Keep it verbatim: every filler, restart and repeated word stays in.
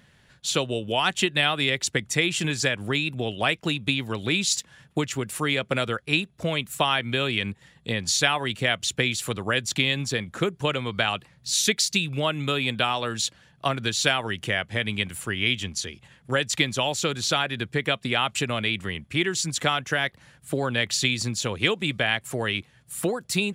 So we'll watch it now. The expectation is that Reed will likely be released, which would free up another eight point five million dollars in salary cap space for the Redskins and could put them about sixty-one million dollars under the salary cap heading into free agency. Redskins also decided to pick up the option on Adrian Peterson's contract for next season, so he'll be back for a fourteenth